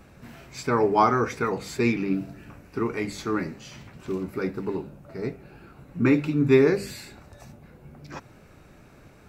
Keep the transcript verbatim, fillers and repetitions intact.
sterile water or sterile saline through a syringe to inflate the balloon, okay? Making this